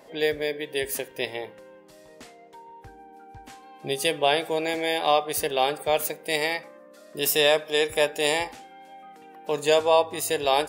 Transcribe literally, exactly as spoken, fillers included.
Display में भी देख सकते हैं। नीचे बाएं कोने में आप इसे लॉन्च कर सकते हैं, जिसे ऐप प्लेयर कहते हैं। और जब आप इसे लॉन्च